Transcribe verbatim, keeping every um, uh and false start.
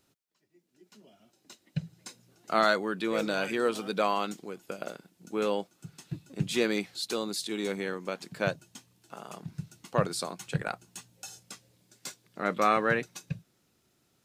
All right, we're doing uh, Heroes of the Dawn with uh, Will and Jimmy still in the studio here. We're about to cut um, part of the song. Check it out. All right, Bob, ready?